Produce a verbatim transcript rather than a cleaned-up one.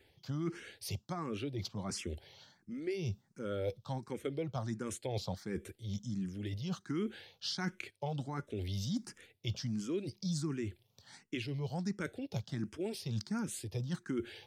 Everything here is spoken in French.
que c'est pas un jeu d'exploration. Mais euh, quand, quand Fumble parlait d'instance, en fait, il, il voulait dire que chaque endroit qu'on visite est une zone isolée. Et je me rendais pas compte à quel point c'est le cas. C'est-à-dire que